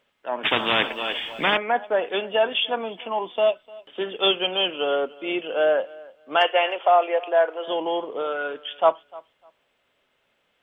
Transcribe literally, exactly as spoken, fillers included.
danışacaq. Məhəmməd bəy, öncəliklə mümkün olsa siz özünüz bir e, mədəni fəaliyyətləriniz olur, e, kitab